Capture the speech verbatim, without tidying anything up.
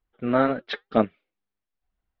чыккан.